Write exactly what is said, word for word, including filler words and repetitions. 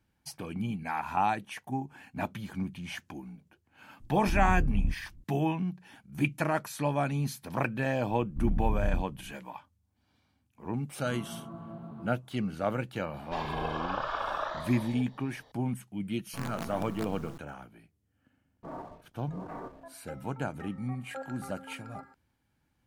Stoní na háčku napíchnutý špunt. Pořádný špunt vytraxlovaný z tvrdého dubového dřeva. Rumcajs nad tím zavrtěl hlavou, vyvlíkl špunt z udice a zahodil ho do trávy. V tom se voda v rybníčku začala